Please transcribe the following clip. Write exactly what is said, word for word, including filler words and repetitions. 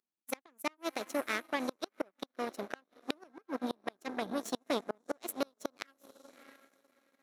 Giá vàng giao ngay tại châu Á qua niêm yết của Kiko chấm com đứng ở mức một nghìn bảy trăm bảy mươi chín phẩy bốn đô la trên ounce.